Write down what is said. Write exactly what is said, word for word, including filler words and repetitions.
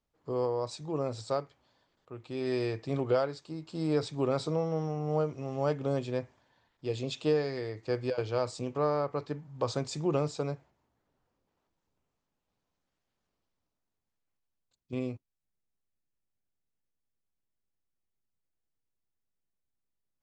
ó, a segurança, sabe? Porque tem lugares que, que a segurança não, não, não é, não é grande, né? E a gente quer, quer viajar assim pra, pra ter bastante segurança, né? Sim,